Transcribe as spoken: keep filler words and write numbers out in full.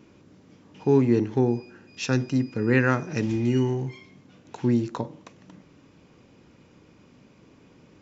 Ho Yuen Hoe Shanti Pereira and Neo Chwee Kok